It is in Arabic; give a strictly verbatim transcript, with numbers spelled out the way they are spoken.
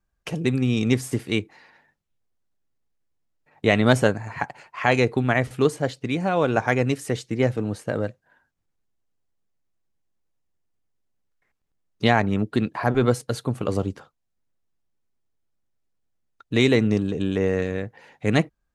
كلمني نفسي في ايه؟ يعني مثلا ح- حاجة يكون معايا فلوس هشتريها، ولا حاجة نفسي اشتريها في المستقبل؟ يعني ممكن حابب بس اسكن في الأزاريطة. ليه؟ لان ال ال هناك